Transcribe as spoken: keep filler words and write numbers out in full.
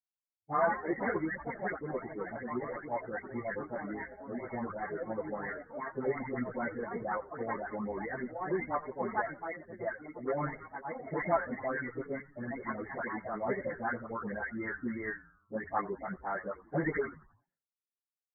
Uh, it's kind of it's quite similar to it. I think we have a talk that we have every time we maybe one of that is one of the players. So maybe give the players that out for that one more. Yeah, I mean, really tough to play that. One, pick up and play consistent, and then, you know, try to be done right. If that isn't working in that year, two years, then it's probably time to pass up. I think it's